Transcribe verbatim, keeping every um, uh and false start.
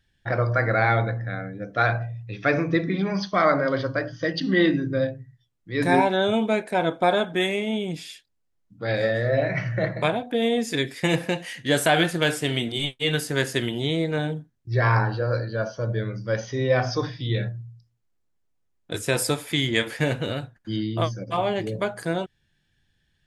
A Carol tá grávida, cara. Já tá. Faz um tempo que a gente não se fala, né? Ela já tá de sete meses, né? Meu Deus. Caramba, cara, parabéns. É. Parabéns. Já sabe se vai ser menino, se vai ser menina. Já, já, já sabemos. Vai ser a Sofia. Vai ser a Sofia. Isso, a Olha que Sofia. bacana.